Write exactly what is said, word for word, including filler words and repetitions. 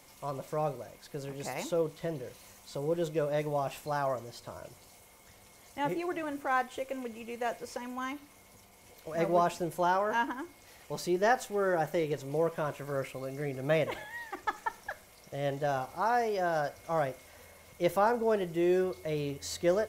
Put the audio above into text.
on the frog legs because they're okay. just so tender. So we'll just go egg wash flour this time. Now, if you were doing fried chicken, would you do that the same way? Oh, egg wash than flour? Uh-huh. Well, see, that's where I think it's more controversial than green tomato. And uh, I, uh, all right, if I'm going to do a skillet